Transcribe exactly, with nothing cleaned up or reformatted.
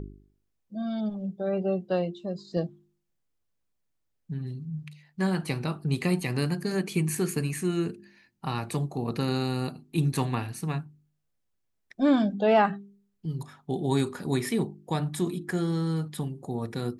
嗯，对对对，确实。嗯，那讲到你刚才讲的那个天赐神灵是啊、中国的音综嘛，是吗？嗯，对呀。嗯，我我有看，我也是有关注一个中国的